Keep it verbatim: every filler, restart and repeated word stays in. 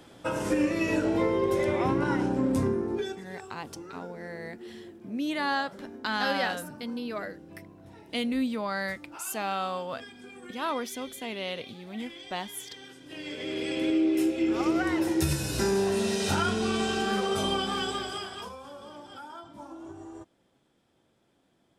We're at our meetup. Um, oh, yes, in New York. In New York. So, yeah, we're so excited. You and your best. All right.